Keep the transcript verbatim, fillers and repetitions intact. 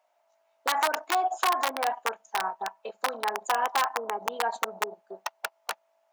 La fortezza venne rafforzata e fu innalzata una diga sul Bug.